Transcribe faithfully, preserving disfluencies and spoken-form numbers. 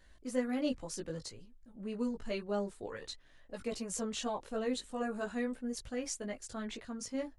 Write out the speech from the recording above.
Is there any possibility, we will pay well for it, of getting some sharp fellow to follow her home from this place the next time she comes here?